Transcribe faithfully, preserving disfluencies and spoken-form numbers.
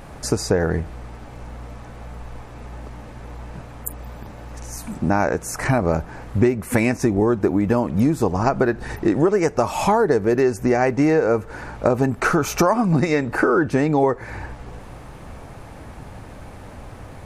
necessary. It's not. It's kind of a big fancy word that we don't use a lot, but it, it really at the heart of it is the idea of of encur- strongly encouraging or